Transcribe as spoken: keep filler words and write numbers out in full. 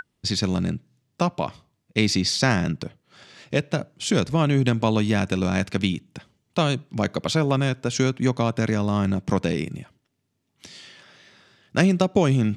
siis sellainen tapa, ei siis sääntö, että syöt vaan yhden pallon jäätelöä etkä viittä. Tai vaikkapa sellainen, että syöt joka aterialla aina proteiinia. Näihin tapoihin